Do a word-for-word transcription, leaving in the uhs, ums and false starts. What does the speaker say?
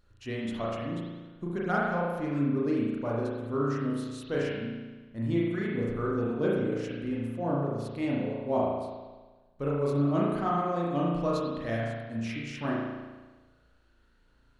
James Hutchings, who could not help feeling relieved by this diversion of suspicion, and he agreed with her that Olivia should be informed of the scandal at once. But it was an uncommonly unpleasant task, and she shrank.